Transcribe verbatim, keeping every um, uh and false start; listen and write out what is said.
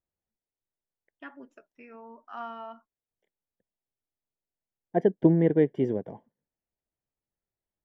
क्या पूछ सकती हो? आ, अच्छा तुम मेरे को एक चीज बताओ,